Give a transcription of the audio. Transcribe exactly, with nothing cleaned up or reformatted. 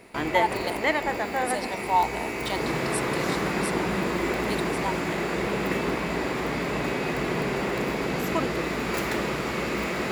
And then said her father gently disengaged himself. It was nothing.